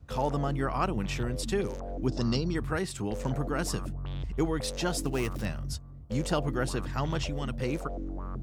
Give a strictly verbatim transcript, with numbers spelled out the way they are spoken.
Call them on your auto insurance too with the Name Your Price tool from Progressive. It works just the way it sounds. You tell Progressive how much you want to pay for